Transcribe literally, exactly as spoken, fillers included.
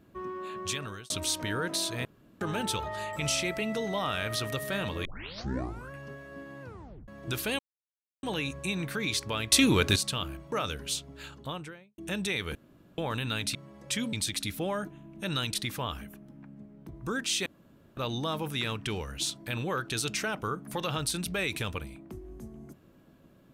generous of spirits and instrumental in shaping the lives of the family. The family increased by two at this time. Brothers, Andre and David, born in nineteen sixty-four and nineteen sixty-five. Bert shared a love of the outdoors and worked as a trapper for the Hudson's Bay Company.